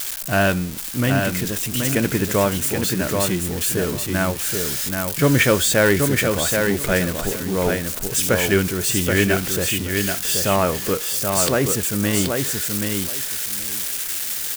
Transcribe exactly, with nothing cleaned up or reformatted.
Um, mainly um, because I think he's going to be the driving force in that receiving midfield. Now, now, Jean-Michel Seri, for example, will play an important role, especially under a senior in that possession style. But Slater, for me, Slater for me.